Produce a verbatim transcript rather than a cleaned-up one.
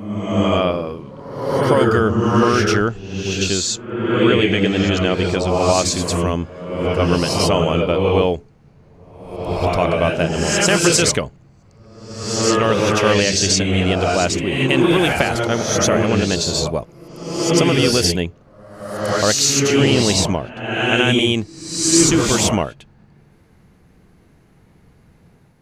uh, Kroger merger, which is really big in the news now because of the lawsuits from the government and so on, but we'll, we'll talk about that in a moment. San Francisco. An article that Charlie actually sent me at the end of last week. And really fast, I'm sorry, I wanted to mention this as well. Some of you listening are extremely smart, and I mean super smart.